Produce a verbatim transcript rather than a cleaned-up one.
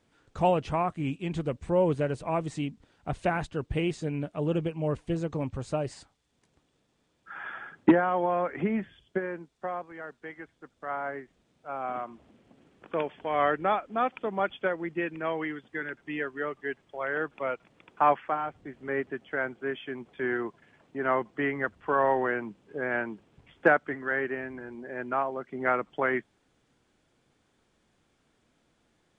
college hockey into the pros that it's obviously a faster pace and a little bit more physical and precise? Yeah, well, he's been probably our biggest surprise um, so far. Not not so much that we didn't know he was going to be a real good player, but how fast he's made the transition to, you know, being a pro and and stepping right in and, and not looking at a place